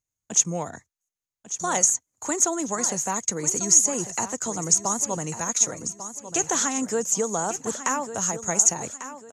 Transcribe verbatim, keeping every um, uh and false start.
much more. Much Plus, more. Quince only works Plus, with factories Quince that use safe, ethical, and responsible manufacturing. Get the high-end goods you'll love without the high price tag.